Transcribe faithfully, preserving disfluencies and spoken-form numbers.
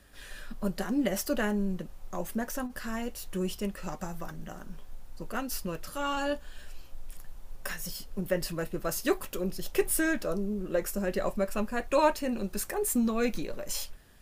Und dann lässt du deine Aufmerksamkeit durch den Körper wandern. So ganz neutral. Kann sich, und wenn zum Beispiel was juckt und sich kitzelt, dann legst du halt die Aufmerksamkeit dorthin und bist ganz neugierig.